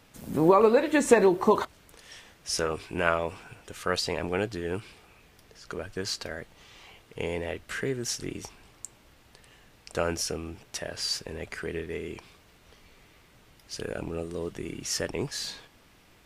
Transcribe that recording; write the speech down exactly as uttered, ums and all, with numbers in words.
Well, the literature said it'll cook. So now the first thing I'm going to do is go back to the start, and I previously done some tests and I created a, so I'm going to load the settings,